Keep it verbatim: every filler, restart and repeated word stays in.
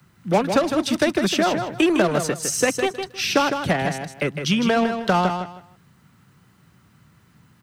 Want to tell us what you think of the show? Email us at second shot cast at gmail dot com.